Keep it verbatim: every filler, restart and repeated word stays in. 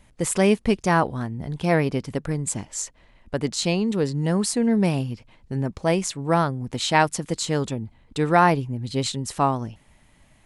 The slave picked out one and carried it to the princess. But the change was no sooner made than the place rung with the shouts of the children, deriding the magician's folly.